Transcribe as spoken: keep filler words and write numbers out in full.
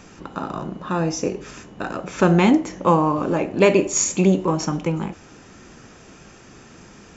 um, how I say uh, ferment or like let it sleep or something like